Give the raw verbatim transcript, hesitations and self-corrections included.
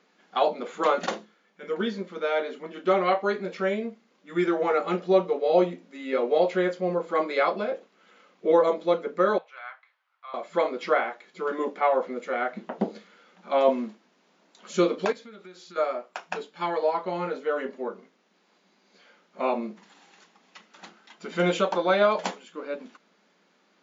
out in the front. And the reason for that is when you're done operating the train, you either want to unplug the wall, the uh, wall transformer from the outlet, or unplug the barrel jack uh, from the track to remove power from the track. Um, so the placement of this uh, this power lock-on is very important. Um, to finish up the layout, I'll just go ahead and